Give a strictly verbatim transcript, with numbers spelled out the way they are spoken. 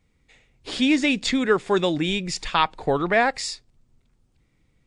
He's a tutor for the league's top quarterbacks.